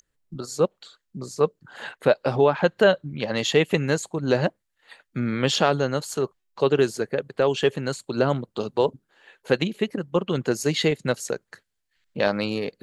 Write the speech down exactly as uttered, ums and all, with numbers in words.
بالظبط بالظبط. فهو حتى يعني شايف الناس كلها مش على نفس قدر الذكاء بتاعه، شايف الناس كلها مضطهداه. فدي فكرة برضو انت ازاي شايف نفسك. يعني